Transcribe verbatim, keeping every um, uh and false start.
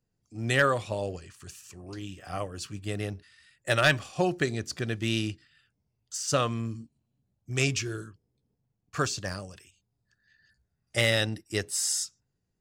narrow hallway for three hours. We get in, and I'm hoping it's going to be some major personality. And it's